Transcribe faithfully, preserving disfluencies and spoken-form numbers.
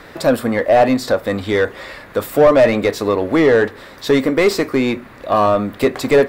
Sometimes when you're adding stuff in here, the formatting gets a little weird, so you can basically um, get to get a